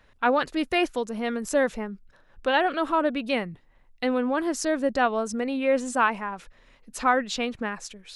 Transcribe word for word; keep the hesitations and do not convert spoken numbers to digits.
I want to be faithful to him and serve him, but I don't know how to begin. And when one has served the devil as many years as I have, it's hard to change masters.